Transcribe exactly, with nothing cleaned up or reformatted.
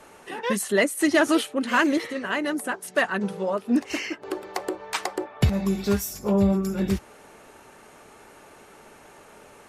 Das lässt sich ja so spontan nicht in einem Satz beantworten. Da geht es um die